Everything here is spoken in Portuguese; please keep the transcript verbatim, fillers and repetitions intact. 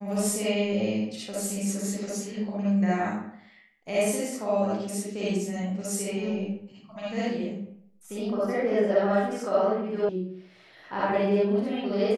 você, tipo assim, se você fosse recomendar essa escola que você fez, né? Você Sim, recomendaria? sim, com certeza. É uma ótima escola que me deu aprender muito inglês.